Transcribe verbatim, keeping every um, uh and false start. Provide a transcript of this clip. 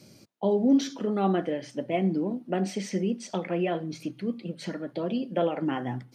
Alguns cronòmetres de pèndol van ser cedits al Reial Institut i Observatori de l'Armada.